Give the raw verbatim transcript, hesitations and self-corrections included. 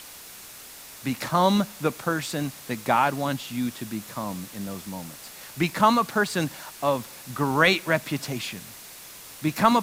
Become the person that God wants you to become in those moments. Become a person of great reputation. Become a